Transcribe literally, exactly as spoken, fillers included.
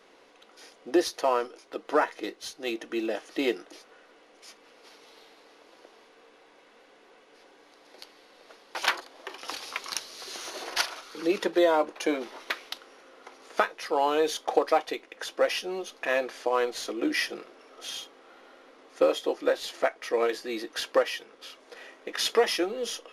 This time the brackets need to be left in. You need to be able to factorize quadratic expressions and find solutions. First off, let's factorize these expressions. Expressions